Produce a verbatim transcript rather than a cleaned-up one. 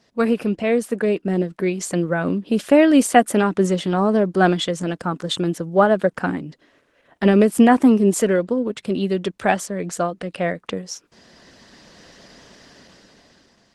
where he compares the great men of Greece and Rome, he fairly sets in opposition all their blemishes and accomplishments of whatever kind, and omits nothing considerable which can either depress or exalt their characters.